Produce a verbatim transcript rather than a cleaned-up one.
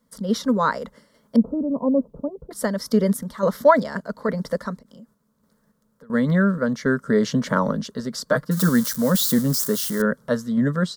nationwide, including almost twenty percent of students in California, according to the company. The Rainier Venture Creation Challenge is expected to reach more students this year as the university